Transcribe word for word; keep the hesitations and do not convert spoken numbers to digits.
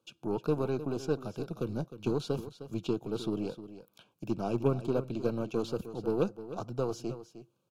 බ්‍රෝකර්වරයෙකු ලෙස කටයුතු කරන ජෝසප් විජේකුල සූරිය. ඉතින් ආයුබෝවන් කියලා පිළිගන්නවා ජෝසප් ඔබව අද දවසේ